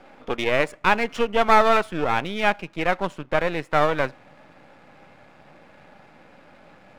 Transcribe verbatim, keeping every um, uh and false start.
autoridades han hecho un llamado a la ciudadanía que quiera consultar el estado de las